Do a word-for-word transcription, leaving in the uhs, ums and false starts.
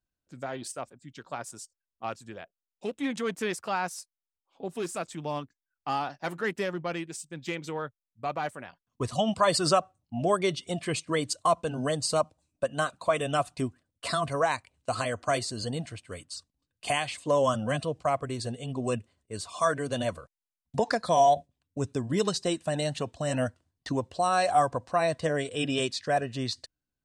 to value stuff in future classes uh, to do that. Hope you enjoyed today's class. Hopefully it's not too long. Uh, have a great day, everybody. This has been James Orr. Bye-bye for now. With home prices up, mortgage interest rates up, and rents up, but not quite enough to counteract the higher prices and interest rates, cash flow on rental properties in Inglewood is harder than ever. Book a call with the Real Estate Financial Planner to apply our proprietary eighty-eight strategies